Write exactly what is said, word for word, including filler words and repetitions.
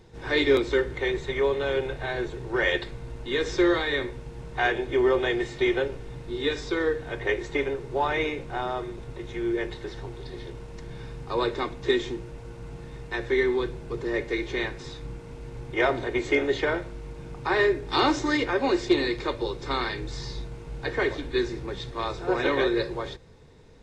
How you doing, sir? Okay, so you're known as Red. Yes, sir, I am. And your real name is Stephen? Yes, sir. Okay, Stephen, why um, did you enter this competition? I like competition. I figured, what, what the heck, take a chance. Yeah, have you seen the show? I honestly, I've only seen it a couple of times. I try to keep busy as much as possible. Oh, I don't okay. really watch